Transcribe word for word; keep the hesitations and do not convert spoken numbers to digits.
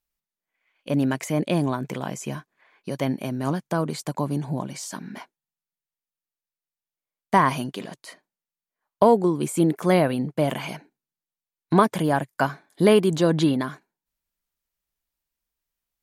Enimmäkseen englantilaisia, joten emme ole taudista kovin huolissamme. Päähenkilöt. Ogilvy Sinclairin perhe. Matriarkka Lady Georgina.